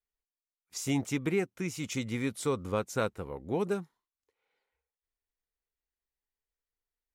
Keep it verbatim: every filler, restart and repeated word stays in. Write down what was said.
В сентябре тысяча девятьсот двадцатого года